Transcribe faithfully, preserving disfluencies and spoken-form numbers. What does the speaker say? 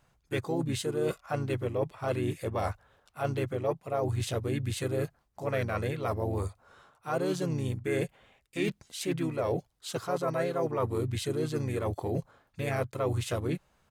बेखौ बिसोरो आनडेभेलप हारि एबा आनडेभेलप राव हिसाबै बिसोरो गनायनानै लाबावो आरो जोंनि बे एइट सेड्युलआव सोखाजानाय रावब्लाबो बिसोरो जोंनि रावखौ नेहाथ राव हिसाबै